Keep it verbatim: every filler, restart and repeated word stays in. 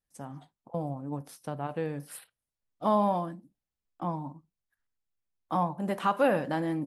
진짜. 어, 이거 진짜 나를, 어, 어, 어. 근데 답을 나는